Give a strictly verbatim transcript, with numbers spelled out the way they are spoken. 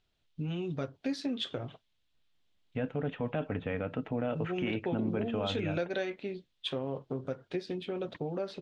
हम्म, बत्तीस इंच का। या थोड़ा छोटा पड़ जाएगा तो थोड़ा वो उसके मेरे एक को नंबर वो जो आ मुझे गया। लग रहा है कि चौ बत्तीस इंच वाला थोड़ा सा